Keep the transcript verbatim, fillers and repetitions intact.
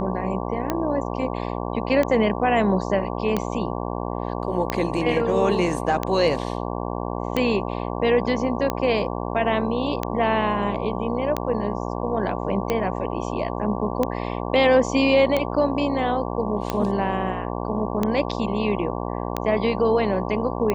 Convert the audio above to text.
como la gente, ah, no, es que yo quiero tener para demostrar que sí, Como que el dinero pero les da poder. sí, pero yo siento que para mí la, el dinero pues no es como la fuente de la felicidad tampoco, pero sí viene combinado como con la, como con un equilibrio. O sea, yo digo, bueno, tengo